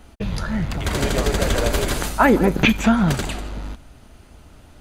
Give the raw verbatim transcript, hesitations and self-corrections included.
Aïe, mais putain.